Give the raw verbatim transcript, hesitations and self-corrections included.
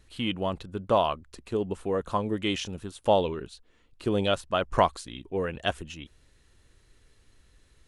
He'd wanted the dog to kill before a congregation of his followers, killing us by proxy or in effigy.